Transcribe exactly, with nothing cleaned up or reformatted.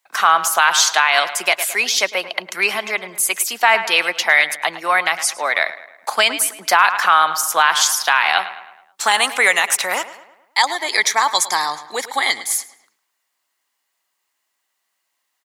com slash style to get free shipping and three sixty-five day returns on your next order. Quince.com slash style. Planning for your next trip? Elevate your travel style with Quince.